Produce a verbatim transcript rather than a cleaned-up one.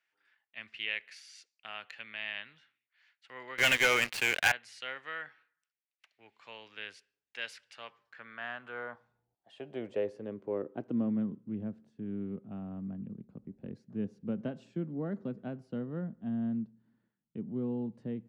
npx uh, command. So we're going to go into add server. We'll call this desktop commander. I should do JSON import. At the moment, we have to uh, manually copy paste this, but that should work. Let's add server, and it will take